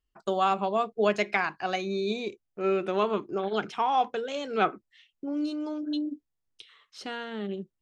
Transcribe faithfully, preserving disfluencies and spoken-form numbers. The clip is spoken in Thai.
ตัว เพราะว่ากลัวจะกัด อะไรงี้ เออ แต่ว่าแบบน้องอะชอบไปเล่นแบบ งุ้งงิ้ง ๆ ใช่